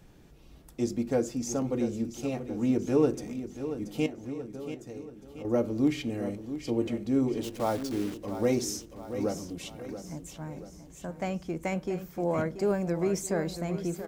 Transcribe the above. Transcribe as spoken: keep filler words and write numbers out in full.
is because he's somebody you can't rehabilitate. You can't rehabilitate a revolutionary. So what you do is try to erase a revolutionary. That's right. So thank you. Thank you for doing the research. Thank you